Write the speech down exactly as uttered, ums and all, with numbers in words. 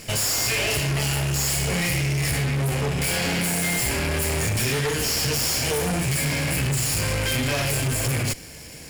There's just no use in life.